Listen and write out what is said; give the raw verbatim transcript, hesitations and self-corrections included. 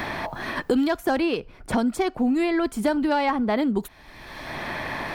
음력설이 전체 공휴일로 지정되어야 한다는 목